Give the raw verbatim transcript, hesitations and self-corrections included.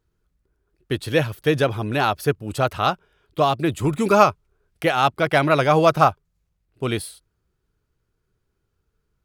پچھلے ہفتے جب ہم نے آپ سے پوچھا تھا تو آپ نے جھوٹ کیوں کہا کہ آپ کا کیمرا لگا ہوا تھا؟ (پولیس)